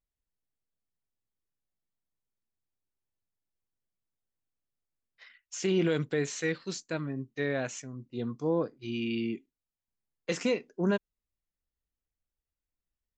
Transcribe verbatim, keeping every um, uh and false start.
Sí, lo empecé justamente hace un tiempo y es que una